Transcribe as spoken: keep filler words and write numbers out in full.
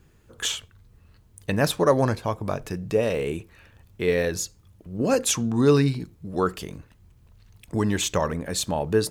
And that's what I want to talk about today is what's really working when you're starting a small business.